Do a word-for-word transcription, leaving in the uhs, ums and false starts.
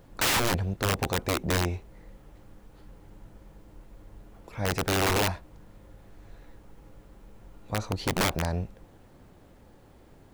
เขาเห็นทำตัวปกติดีใครจะไปรู้ล่ะว่าเขาคิดแบบนั้น